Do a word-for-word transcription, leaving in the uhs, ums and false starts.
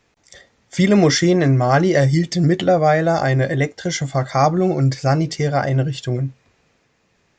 Viele Moscheen in Mali erhielten mittlerweile eine elektrische Verkabelung und sanitäre Einrichtungen.